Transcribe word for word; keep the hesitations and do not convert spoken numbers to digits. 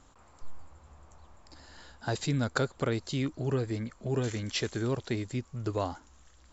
афина как пройти уровень уровень четвертый вид два